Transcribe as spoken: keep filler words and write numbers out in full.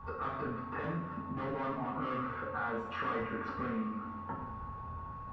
After the tenth, no one on earth has tried to explain.